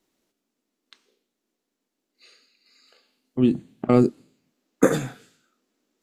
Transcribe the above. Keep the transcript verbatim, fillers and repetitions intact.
Oui. Alors,